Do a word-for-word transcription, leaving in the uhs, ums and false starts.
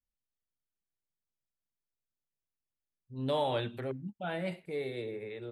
No, el problema es que